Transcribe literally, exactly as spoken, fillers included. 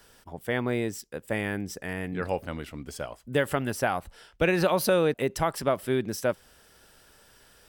whole family is fans, and your whole family's from the South. They're from the South, but it is also it, it talks about food and stuff.